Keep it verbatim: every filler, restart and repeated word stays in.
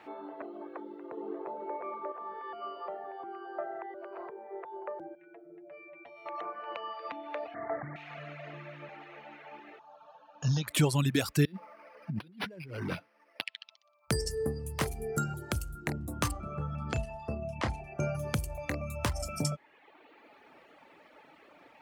Lectures en liberté, Denis Flageol.